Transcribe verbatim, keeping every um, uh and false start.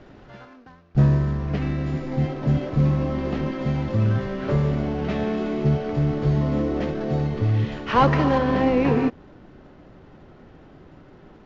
How can I